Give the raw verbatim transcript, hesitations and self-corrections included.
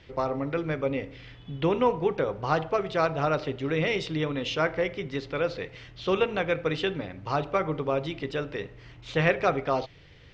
पारमंडल में बने दोनों गुट भाजपा विचारधारा से जुड़े हैं, इसलिए उन्हें शक है कि जिस तरह से सोलन नगर परिषद में भाजपा गुटबाजी के चलते शहर का विकास